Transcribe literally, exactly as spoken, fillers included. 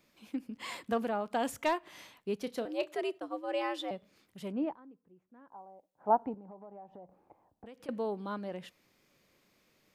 Dobrá otázka. Viete čo, niektorí to hovoria, že, že nie je ani prísna, ale chlapi mi hovoria, že pre tebou máme rešpekt.